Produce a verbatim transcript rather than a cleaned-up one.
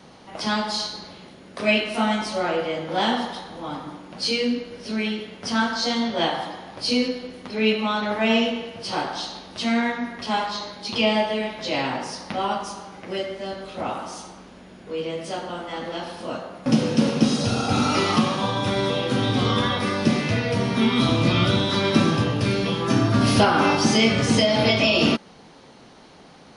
touch, grapevines right and left, one, two, three, touch and left, two, three, Monterey, touch, turn, touch, together, jazz, box with the cross. Weight ends up on that left foot. Five, six, seven, eight.